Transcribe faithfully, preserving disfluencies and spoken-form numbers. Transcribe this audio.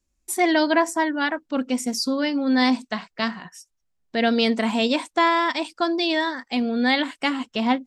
Se logra salvar porque se sube en una de estas cajas. Pero mientras ella está escondida en una de las cajas que es al